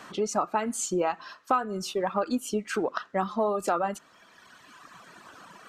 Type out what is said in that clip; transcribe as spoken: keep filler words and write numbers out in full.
只小番茄放进去，然后一起煮，然后搅拌。